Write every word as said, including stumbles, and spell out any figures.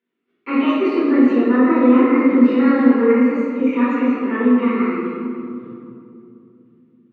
Aquesta subvenció pot variar en funció de les ordenances fiscals que s'aprovin cada any.